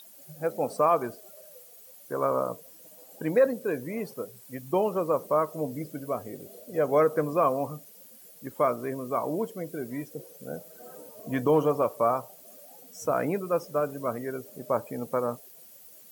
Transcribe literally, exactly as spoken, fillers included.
responsáveis pela primeira entrevista de Dom Josafá como bispo de Barreiras. E agora temos a honra de fazermos a última entrevista, né, de Dom Josafá, saindo da cidade de Barreiras e partindo para